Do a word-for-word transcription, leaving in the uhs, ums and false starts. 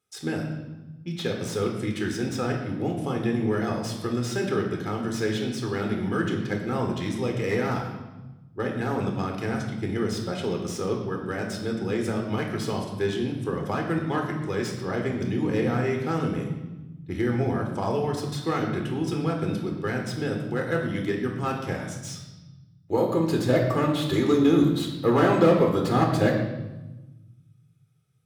Smith. Each episode features insight you won't find anywhere else from the center of the conversation surrounding emerging technologies like A I. Right now in the podcast, you can hear a special episode where Brad Smith lays out Microsoft's vision for a vibrant marketplace driving the new A I economy. To hear more, follow or subscribe to Tools and Weapons with Brad Smith wherever you get your podcasts. Welcome to TechCrunch Daily News, a roundup of the top tech